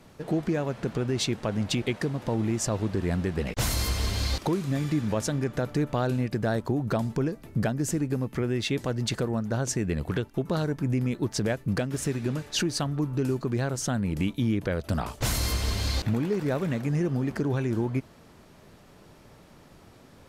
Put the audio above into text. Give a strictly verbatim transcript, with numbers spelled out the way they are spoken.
කෝපියාවත්ත ප්‍රදේශයේ පදිංචි එකම පවුලේ සහෝදරයන් දෙදෙනෙක්. කොවිඩ් නයින්ටීන් වසංගත තත්ත්වයේ පාලනයට දායක වූ ගම්පොළ ගංගසිරිගම ප්‍රදේශයේ පදිංචිකරුවන් දහසය දෙනෙකුට උපහාර පිදීමේ උත්සවයක් ගංගසිරිගම ශ්‍රී සම්බුද්ධ ලෝක විහාරස්ථානයේදී ඊයේ පැවැත්වුණා. මුල්ලේරියාව නැගෙනහිර මූලික රුහලේ රෝගී